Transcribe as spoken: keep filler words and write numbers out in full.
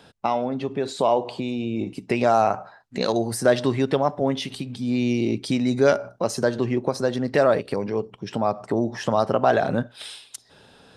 aonde o pessoal que, que tem a, tem a o Cidade do Rio tem uma ponte que, que, que liga a cidade do Rio com a cidade de Niterói, que é onde eu costumava, que eu costumava trabalhar, né?